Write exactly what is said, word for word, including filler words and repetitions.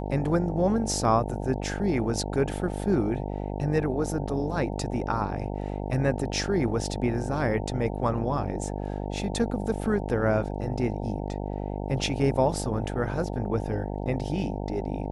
And when the woman saw that the tree was good for food, and that it was a delight to the eye, and that the tree was to be desired to make one wise, she took of the fruit thereof, and did eat. And she gave also unto her husband with her, and he did eat.